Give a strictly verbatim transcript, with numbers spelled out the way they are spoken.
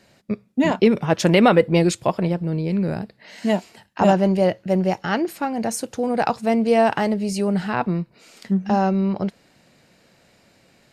Ja. Hat schon immer mit mir gesprochen, ich habe noch nie hingehört. Ja. Aber ja. wenn wir, wenn wir anfangen, das zu tun, oder auch wenn wir eine Vision haben, mhm. ähm, und